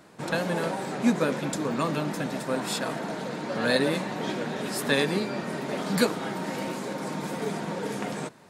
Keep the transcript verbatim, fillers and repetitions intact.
Terminal, you bump into a London twenty twelve shark. Ready, steady, go!